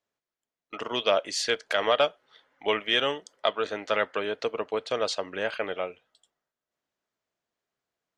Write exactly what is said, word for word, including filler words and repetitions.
Ruda y Seth Kamara volvieron a presentar el proyecto propuesto en la Asamblea General.